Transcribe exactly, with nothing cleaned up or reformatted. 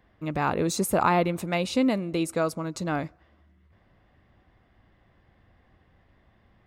about. It was just that I had information and these girls wanted to know.